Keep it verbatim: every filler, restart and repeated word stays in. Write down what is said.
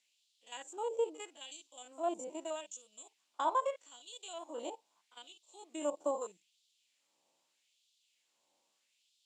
রাজনৈতিকদের গাড়ির কনভয় যেতে দেওয়ার জন্য আমাদের থামিয়ে দেওয়া হলে আমি খুব বিরক্ত হই।